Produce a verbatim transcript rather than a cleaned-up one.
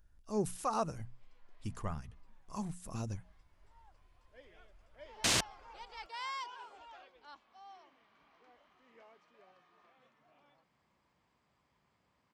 "Oh, Father!" he cried. "Oh, Father!"